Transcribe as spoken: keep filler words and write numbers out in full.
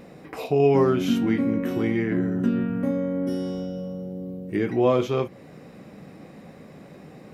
pours sweet and clear. It was a